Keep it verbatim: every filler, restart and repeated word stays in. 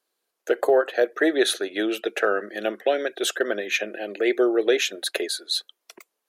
The court had previously used the term in employment discrimination and labor relations cases.